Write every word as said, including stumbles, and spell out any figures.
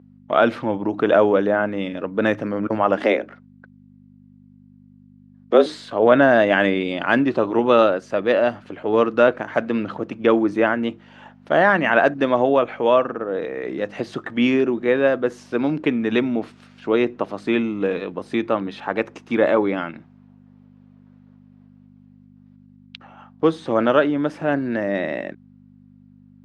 وألف مبروك الأول، يعني ربنا يتمم لهم على خير. بس هو أنا يعني عندي تجربة سابقة في الحوار ده، كان حد من إخواتي اتجوز يعني. فيعني على قد ما هو الحوار آه، يتحسه كبير وكده، بس ممكن نلمه في شوية تفاصيل آه، بسيطة، مش حاجات كتيرة قوي يعني. بص، هو أنا رأيي مثلا